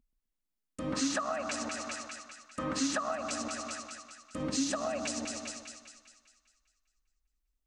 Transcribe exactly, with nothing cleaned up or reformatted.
Zoinks! Zoinks! Zoinks!